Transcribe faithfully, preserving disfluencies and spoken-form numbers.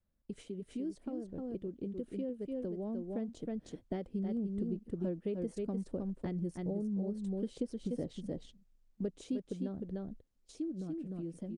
If she refused, however, it would interfere with the warm friendship that he knew to be to her greatest comfort and his own most precious possession. But she could not. She would not refuse him.